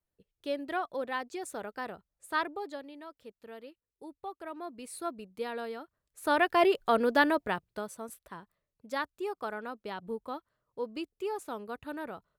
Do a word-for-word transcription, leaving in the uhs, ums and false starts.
କେନ୍ଦ୍ର ଓ ରାଜ୍ୟ ସରକାର ସାର୍ବଜନୀନ କ୍ଷେତ୍ରରେ ଉପକ୍ରମ ବିଶ୍ୱବିଦ୍ୟାଳୟ ସରକାରୀ ଅନୁଦାନପ୍ରାପ୍ତ ସଂସ୍ଥା, ଜାତୀୟକରଣ ବ୍ୟାଭୂକ ଓ ବିତ୍ତୀୟ ସଂଗଠନର